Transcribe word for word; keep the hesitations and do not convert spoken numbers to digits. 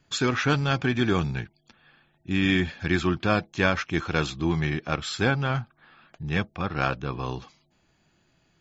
совершенно определенный, и результат тяжких раздумий Арсена не порадовал.